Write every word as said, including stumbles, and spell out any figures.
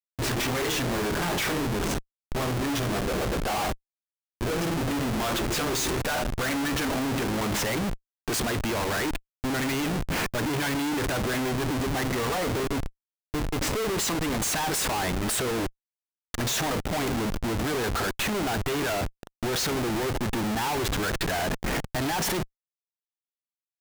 situation where they're kind of treated with one region like a, like a dot. It doesn't do much. It tells if that brain region only did one thing, this might be alright. You know what I mean? Like, you know what I mean? If that brain region it might be alright, but it, it, it still is something unsatisfying. And so I just want to point with, with really a cartoon, not data, where some of the work we do now is directed at. And that's the